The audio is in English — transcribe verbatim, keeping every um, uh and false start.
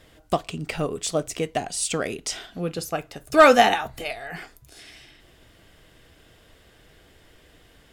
fucking coach. Let's get that straight. I would just like to throw that out there.